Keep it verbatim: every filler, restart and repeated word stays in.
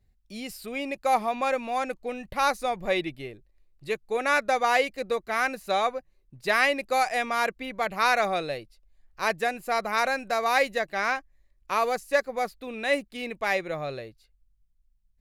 ई सुनि कऽ हमर मन कुण्ठासँ भरि गेल जे कोना दवाइक दोकानसब जानि कऽ एमआरपी बढ़ा रहल अछि आ जनसाधारण दवाइ जकाँ आवश्यक वस्तु नहि कीनि पाबि रहल अछि।